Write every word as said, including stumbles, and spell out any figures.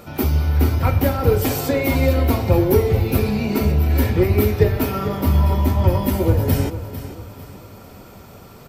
I gotta see him on the way down.